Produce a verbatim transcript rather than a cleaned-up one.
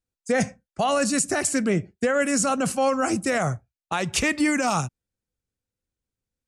Paula just texted me. There it is on the phone right there. I kid you not.